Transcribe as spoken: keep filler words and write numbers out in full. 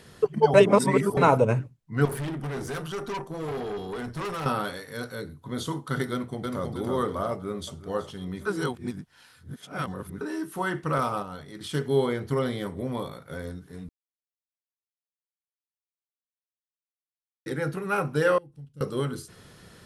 Meu, Pra ir pra meu, nada, né? meu filho, por exemplo, já trocou, entrou na, é, é, começou carregando computador lá, dando suporte em micro. Eu me, ah, mas ele foi para, ele chegou, entrou em alguma, é, em- ele entrou na Dell Computadores.